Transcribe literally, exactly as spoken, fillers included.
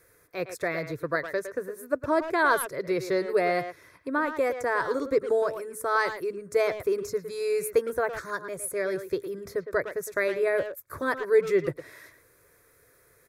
extra Angie for breakfast because this is the podcast edition where you might get uh, a little bit more insight, in-depth interviews, things that I can't necessarily fit into breakfast radio. It's quite rigid.